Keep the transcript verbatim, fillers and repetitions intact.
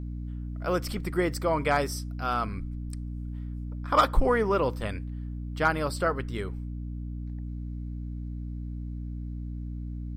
All right, let's keep the grades going, guys. Um, how about Corey Littleton? Johnny, I'll start with you.